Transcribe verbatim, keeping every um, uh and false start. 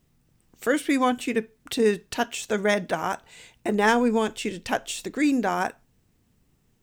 first we want you to, to touch the red dot, and now we want you to touch the green dot